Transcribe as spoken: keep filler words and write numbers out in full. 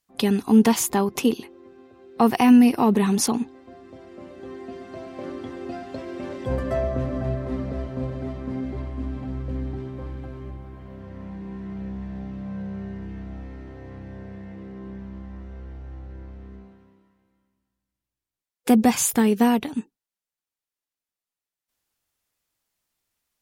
Boken om Desta och Till av Emmy Abrahamsson. Det bästa i världen.